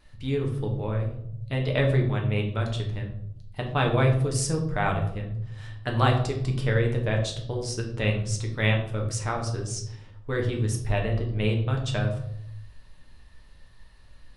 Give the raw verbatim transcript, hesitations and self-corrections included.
beautiful boy, and everyone made much of him, and my wife was so proud of him, and liked him to carry the vegetables and things to grand folks' houses, where he was petted and made much of.